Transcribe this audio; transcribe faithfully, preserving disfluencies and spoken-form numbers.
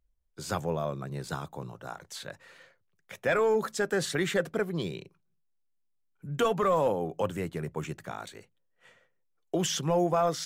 zavolal na ně zákonodárce. Kterou chcete slyšet první? Dobrou, odvětili požitkáři. Usmlouval